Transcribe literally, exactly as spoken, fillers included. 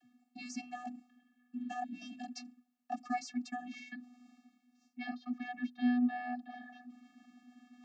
using that, that payment of Christ's return. Yeah, so if we understand that